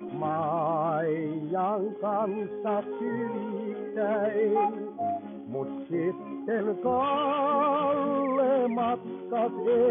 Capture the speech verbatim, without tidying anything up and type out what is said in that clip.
Maijan kanssa sylittäin, mut sitten Kalle matkat